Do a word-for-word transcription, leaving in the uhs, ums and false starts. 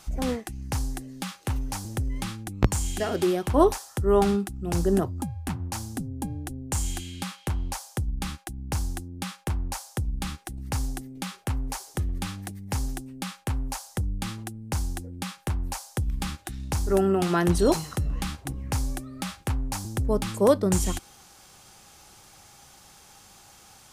Daudi ako rong nung genok. Rong nung manjuk. Pot ko donsak.